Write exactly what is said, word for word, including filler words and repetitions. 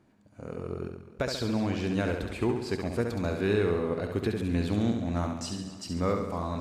euh, passionnant et génial à Tokyo, c'est qu'en fait on avait, euh, à côté d'une maison, on a un petit immeuble, enfin,